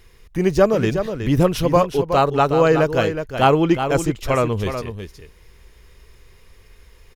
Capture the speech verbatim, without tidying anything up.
তিনি জানালেন, বিধানসভা ও তার লাগোয়া এলাকায় কার্বলিক অ্যাসিড ছড়ানো হয়েছে।